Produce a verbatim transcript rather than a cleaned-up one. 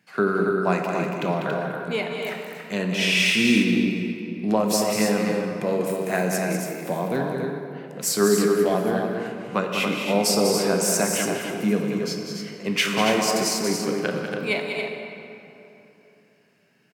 her like like daughter. Yeah. And she loves him both as a father, a surrogate father, but she also has sexual feelings and tries to sleep with him. Yeah.